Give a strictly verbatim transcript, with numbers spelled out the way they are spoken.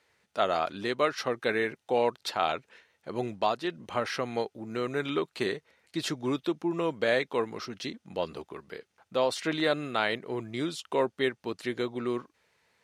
তারা লেবার সরকারের কর ছাড় এবং বাজেট ভারসাম্য উন্নয়নের লক্ষ্যে কিছু গুরুত্বপূর্ণ ব্যয় কর্মসূচি বন্ধ করবে। The Australian nine O news কর্পের পত্রিকাগুলোর